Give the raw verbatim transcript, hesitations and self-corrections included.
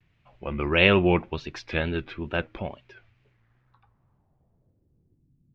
when the railroad was extended to that point.